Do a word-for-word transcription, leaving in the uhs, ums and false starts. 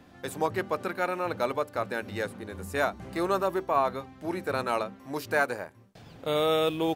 इस मौके पत्रकारां नाल गलबात करदिआं डी एस पी ने दस्सिया कि उन्हां दा विभाग पूरी तरह नाल मुस्तैद है। लोक